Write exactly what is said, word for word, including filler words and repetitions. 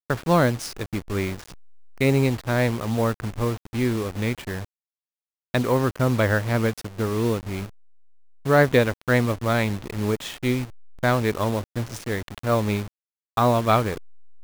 For Florence, if you please, gaining in time a more composed view of nature, and overcome by her habits of garrulity, arrived at a frame of mind in which she found it almost necessary to tell me all about it.